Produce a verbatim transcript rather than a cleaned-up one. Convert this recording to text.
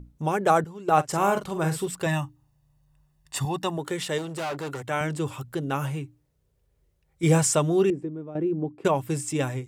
मां ॾाढो लाचारु थो महसूसु कयां, छो त मूंखे शयुनि जा अघ घटाइण जो हक़ नाहे। इहा समूरी ज़िमेवारी मुख्य आफ़ीस जी आहे।